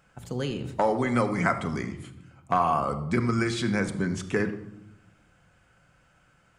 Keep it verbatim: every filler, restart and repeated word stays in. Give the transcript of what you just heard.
Have to leave. Oh, we know we have to leave. Uh, demolition has been scheduled.